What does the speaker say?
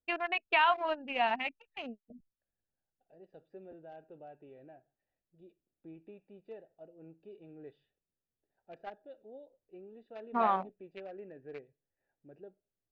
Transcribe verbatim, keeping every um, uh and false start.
कि उन्होंने क्या बोल दिया है कि नहीं। अरे सबसे मजेदार तो बात ये है ना कि पीटी टीचर और उनकी इंग्लिश, और साथ में वो इंग्लिश वाली मैम की हाँ। पीछे वाली नजरें, मतलब